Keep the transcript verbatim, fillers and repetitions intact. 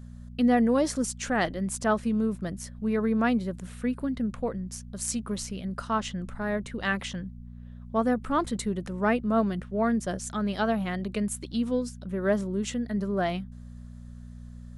In their noiseless tread and stealthy movements, we are reminded of the frequent importance of secrecy and caution prior to action, while their promptitude at the right moment warns us, on the other hand, against the evils of irresolution and delay.